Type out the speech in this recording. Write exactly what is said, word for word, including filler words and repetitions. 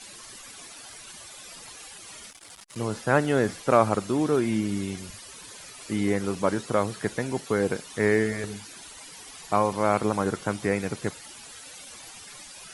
Lo este año es trabajar duro y, y en los varios trabajos que tengo poder eh, ahorrar la mayor cantidad de dinero que